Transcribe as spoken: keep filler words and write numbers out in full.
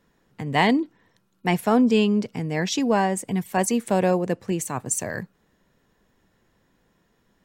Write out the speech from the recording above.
And then my phone dinged, and there she was in a fuzzy photo with a police officer.